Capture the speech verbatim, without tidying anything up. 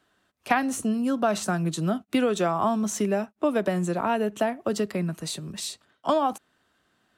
Kendisinin yıl başlangıcını bir Ocağı almasıyla bu ve benzeri adetler Ocak ayına taşınmış. on altı